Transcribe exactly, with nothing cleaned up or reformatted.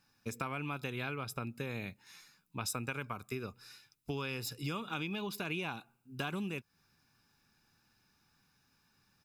estaba el material bastante, bastante repartido. Pues yo, a mí me gustaría dar un detalle